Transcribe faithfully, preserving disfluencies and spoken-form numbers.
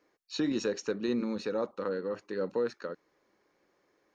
Sügiseks teeb linn uusi rattahoiukohti ka Poska.